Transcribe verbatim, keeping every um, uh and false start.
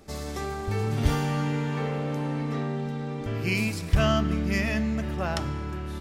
He's coming in the clouds.